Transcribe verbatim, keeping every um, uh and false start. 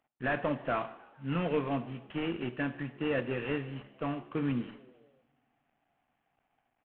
L'attentat, non revendiqué, est imputé à des résistants communistes.